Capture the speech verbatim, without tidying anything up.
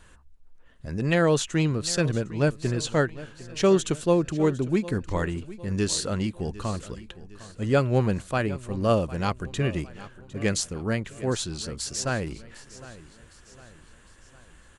and the narrow stream of sentiment left in his heart chose to flow toward the weaker party in this unequal conflict, a young woman fighting for love and opportunity against the ranked forces of society.